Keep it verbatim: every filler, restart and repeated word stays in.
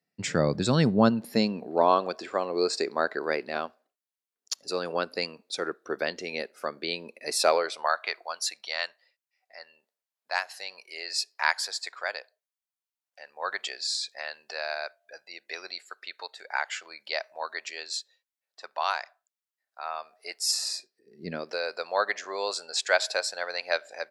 intro. There's only one thing wrong with the Toronto real estate market right now. There's only one thing sort of preventing it from being a seller's market once again, and that thing is access to credit and mortgages, and uh, the ability for people to actually get mortgages to buy. Um, it's, you know, the, the mortgage rules and the stress tests and everything have, have